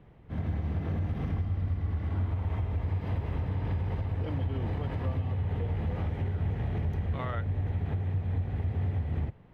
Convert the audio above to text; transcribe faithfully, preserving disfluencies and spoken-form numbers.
Then we'll do a quick run up the bend right here. All right.